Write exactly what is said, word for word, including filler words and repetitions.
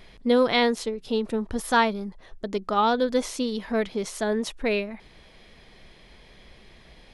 No answer came from Poseidon, but the god of the sea heard his son's prayer.